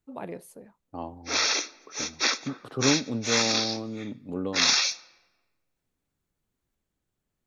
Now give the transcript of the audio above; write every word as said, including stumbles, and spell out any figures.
말이었어요. 아 그래요. 음 졸음 운전은 물론